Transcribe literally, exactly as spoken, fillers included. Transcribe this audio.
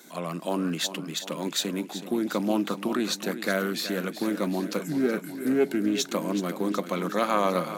alan onnistumista? Onko se niin kuin, kuinka monta turistia käy siellä, kuinka monta yö, yöpymistä on vai kuinka paljon rahaa